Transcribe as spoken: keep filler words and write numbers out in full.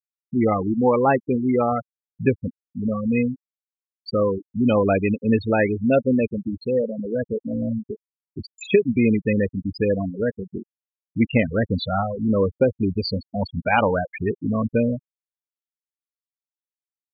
we are. We more alike than we are different. You know what I mean? So, you know, like, and, and it's like, it's nothing that can be said on the record, man. It shouldn't be anything that can be said on the record that we can't reconcile, you know, especially just on some battle rap shit, you know what I'm saying?